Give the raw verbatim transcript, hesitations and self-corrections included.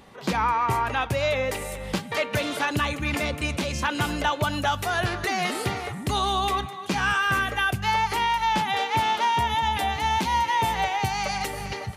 Cannabis, it brings an airy meditation and a wonderful bliss. Good cannabis.